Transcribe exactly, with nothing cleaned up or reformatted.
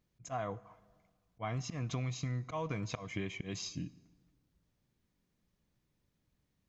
在完县中心高等小学学习。